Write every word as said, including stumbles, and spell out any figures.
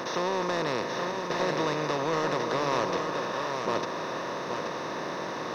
So many peddling the word of God, but